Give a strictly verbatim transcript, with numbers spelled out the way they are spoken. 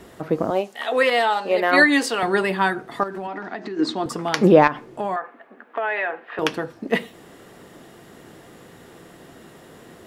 frequently. Well, you if know? you're using a really hard, hard water, I do this once a month. Yeah. Or buy a filter.